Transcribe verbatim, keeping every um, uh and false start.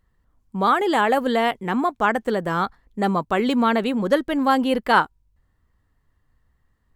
மாநில அளவுல நம்ம பாடத்துல தான் நம்ம பள்ளி மாணவி முதல் பெண் வாங்கியிருக்கா.